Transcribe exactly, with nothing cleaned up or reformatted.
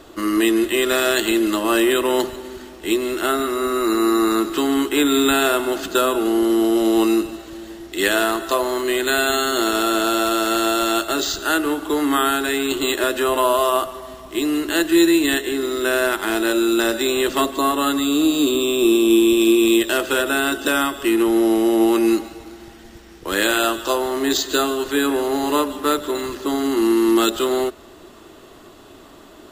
من إله غيره إن أنتم إلا مفترون يا قوم لا أسألكم عليه أجرا إن أجري إلا على الذي فطرني أفلا تعقلون ويا قوم استغفروا ربكم ثم توبوا